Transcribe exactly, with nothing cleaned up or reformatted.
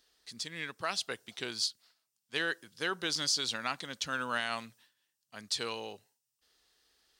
continuing to prospect because their their businesses are not going to turn around until